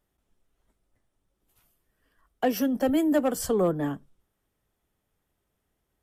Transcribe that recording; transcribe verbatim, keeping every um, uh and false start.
Ajuntament de Barcelona.